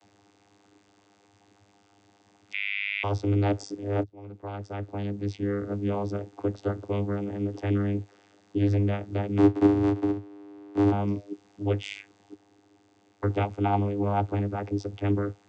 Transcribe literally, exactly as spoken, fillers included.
Awesome, and that's, that's one of the products I planted this year of y'all's, that Quick Start Clover and, and the ten ring, using that, that new, um, which worked out phenomenally well. I planted back in September.